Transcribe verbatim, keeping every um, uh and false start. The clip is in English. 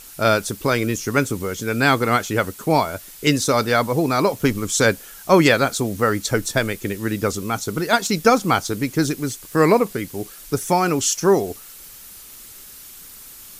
uh, to playing an instrumental version. They're now going to actually have a choir inside the Albert Hall. Now, a lot of people have said, oh, yeah, that's all very totemic and it really doesn't matter. But it actually does matter because it was, for a lot of people, the final straw.